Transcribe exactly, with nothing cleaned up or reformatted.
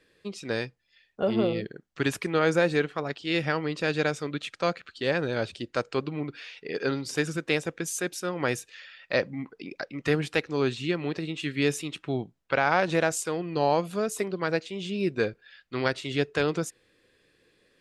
né? E Aham. por isso que não é exagero falar que realmente é a geração do TikTok, porque é, né? Eu acho que tá todo mundo. Eu não sei se você tem essa percepção, mas é, em em termos de tecnologia, muita gente via assim, tipo, pra geração nova sendo mais atingida. Não atingia tanto assim